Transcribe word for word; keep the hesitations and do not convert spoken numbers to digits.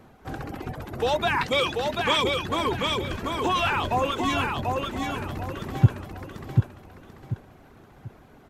Fall back! Move! Fall back! Move! Move! Move! Move! Pull out! All of you! All of you!